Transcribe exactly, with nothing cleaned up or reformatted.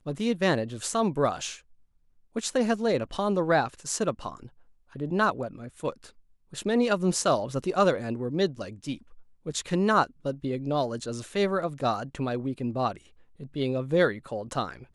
With the advantage of some brush, which they had laid upon the raft to sit upon, I did not wet my foot, which many of themselves at the other end were mid-leg deep, which cannot but be acknowledged as a favor of God to my weakened body, it being a very cold time.